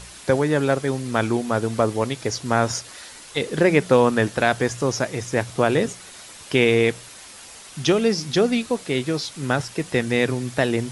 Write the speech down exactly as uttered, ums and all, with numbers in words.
te voy a hablar de un Maluma, de un Bad Bunny, que es más eh, reggaetón, el trap, estos este, actuales, que yo les yo digo que ellos, más que tener un talento